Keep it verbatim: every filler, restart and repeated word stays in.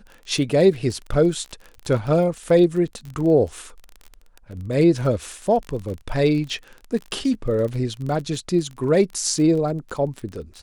she gave his post to her favourite dwarf, and made her fop of a page the keeper of his Majesty's great seal and confidence.